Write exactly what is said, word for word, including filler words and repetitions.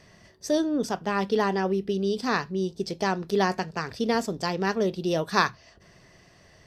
ซึ่งสัปดาห์กีฬานาวีปีนี้ค่ะมีกิจกรรมกีฬาต่างๆที่น่าสนใจมากเลยทีเดียวค่ะ